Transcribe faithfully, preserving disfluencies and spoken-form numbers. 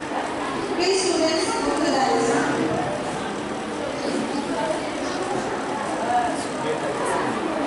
Please students, go to the dais.